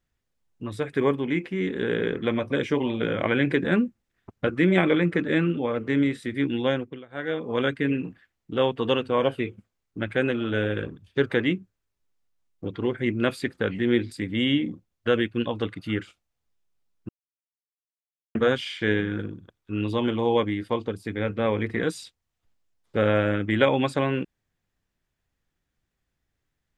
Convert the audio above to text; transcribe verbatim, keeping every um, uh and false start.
نصيحتي برضو ليكي، آه، لما تلاقي شغل على لينكد ان، قدمي على لينكد ان وقدمي سي في اونلاين وكل حاجه، ولكن لو تقدري تعرفي مكان ال- الشركه دي وتروحي بنفسك تقدمي السي في، ده بيكون افضل كتير. مبقاش آه، النظام اللي هو بيفلتر السيفيهات ده والاي تي اس، فبيلاقوا مثلا